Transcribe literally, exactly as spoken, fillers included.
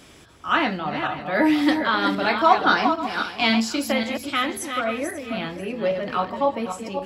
I am not yeah, a doctor, um, but I called mine, and she said you can spray your candy with an alcohol-based